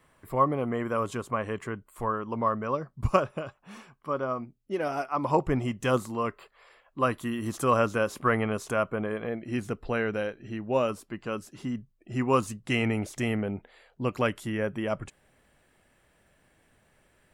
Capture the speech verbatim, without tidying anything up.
for him, and maybe that was just my hatred for Lamar Miller. But, uh, but um, you know, I, I'm hoping he does look like he, he still has that spring in his step, and and he's the player that he was, because he he was gaining steam and looked like he had the opportunity.